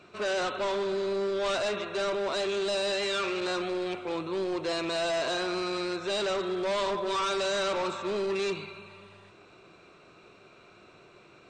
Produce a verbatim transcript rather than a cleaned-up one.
نفاقا وأجدر ألا يعلموا حدود ما أنزل الله على رسوله